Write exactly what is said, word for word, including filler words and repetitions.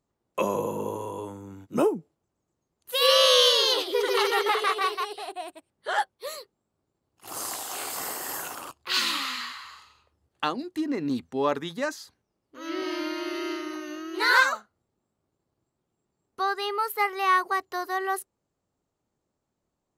Um, no. Sí! ¿Aún tienen hipo, ardillas? Mm, ¡no! ¿Podemos darle agua a todos los